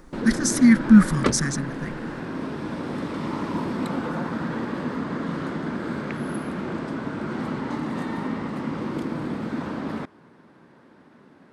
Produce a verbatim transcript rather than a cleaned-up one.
Let us see if Bufon says anything.